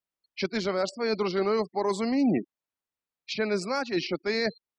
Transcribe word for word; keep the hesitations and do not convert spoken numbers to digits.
що ти живеш з твоєю дружиною в порозумінні. Ще не значить, що ти